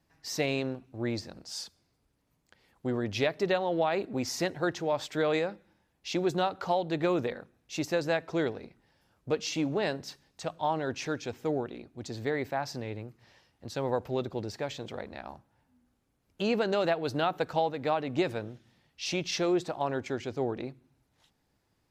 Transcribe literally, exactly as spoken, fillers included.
same reasons. We rejected Ellen White. We sent her to Australia. She was not called to go there. She says that clearly. But she went to honor church authority, which is very fascinating in some of our political discussions right now. Even though that was not the call that God had given, she chose to honor church authority.